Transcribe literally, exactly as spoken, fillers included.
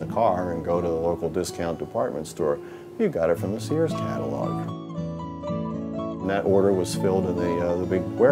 the car and go to the local discount department store. You got it from the Sears catalog. And that order was filled in the, uh, the big warehouse.